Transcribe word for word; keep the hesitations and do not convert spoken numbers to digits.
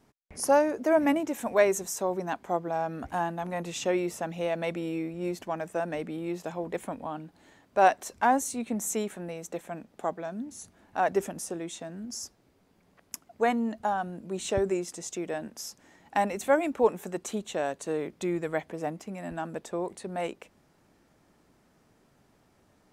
So there are many different ways of solving that problem, and I'm going to show you some here. Maybe you used one of them, maybe you used a whole different one. But as you can see from these different problems, uh, different solutions, when um, we show these to students, and it's very important for the teacher to do the representing in a number talk to make